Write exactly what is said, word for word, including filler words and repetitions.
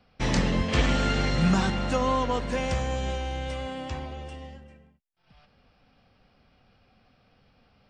맛도 못해